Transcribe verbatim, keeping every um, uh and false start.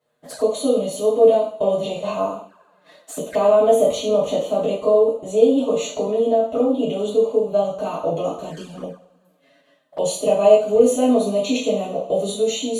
Z koksovny Svoboda Oldřich H. Setkáváme se přímo před fabrikou, z jejíhož komína proudí do vzduchu velká oblaka dýmu. Ostrava je kvůli svému znečištěnému ovzduší